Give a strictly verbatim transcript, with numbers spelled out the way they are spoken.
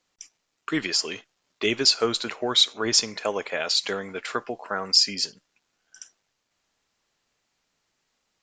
Previously, Davis hosted horse racing telecasts during the Triple Crown season.